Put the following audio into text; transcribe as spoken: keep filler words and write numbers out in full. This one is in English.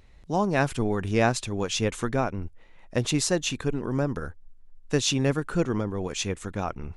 Long afterward he asked her what she had forgotten, and she said she couldn't remember, that she never could remember what she had forgotten.